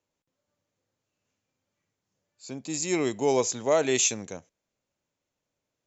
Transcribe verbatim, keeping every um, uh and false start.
синтезируй голос льва лещенко